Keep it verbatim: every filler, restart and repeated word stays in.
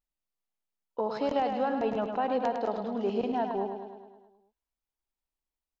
Hojera joan baino pare bat ordu lehenago.